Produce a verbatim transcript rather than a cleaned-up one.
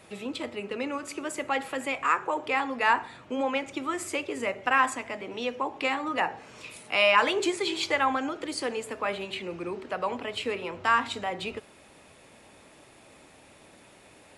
vinte a trinta minutos, que você pode fazer a qualquer lugar, um momento que você quiser, praça, academia, qualquer lugar. É, além disso, a gente terá uma nutricionista com a gente no grupo, tá bom? Pra te orientar, te dar dicas.